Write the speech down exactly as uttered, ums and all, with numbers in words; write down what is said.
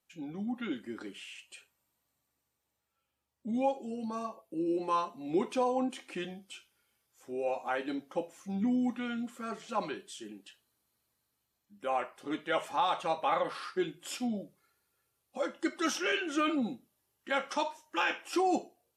Nudelgericht. Uroma, Oma, Mutter und Kind vor einem Topf Nudeln versammelt sind. Da tritt der Vater barsch hinzu. Heut gibt es Linsen, der Topf bleibt zu.